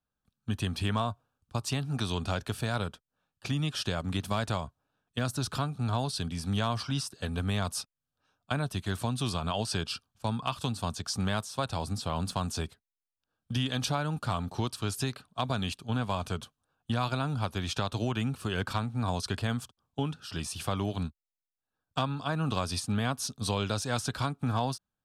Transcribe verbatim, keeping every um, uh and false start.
Mit dem Thema Patientengesundheit gefährdet. Kliniksterben geht weiter. Erstes Krankenhaus in diesem Jahr schließt Ende März. Ein Artikel von Susanne Aussitsch vom achtundzwanzigsten März zweitausendzweiundzwanzig. Die Entscheidung kam kurzfristig, aber nicht unerwartet. Jahrelang hatte die Stadt Roding für ihr Krankenhaus gekämpft und schließlich verloren. Am einunddreißigsten März soll das erste Krankenhaus